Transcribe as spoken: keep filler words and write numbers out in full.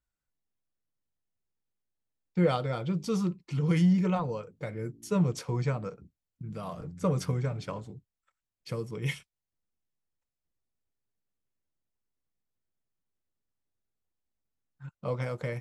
对啊，对啊，就这是唯一一个让我感觉这么抽象的，你知道这么抽象的小组小组作业。OK OK，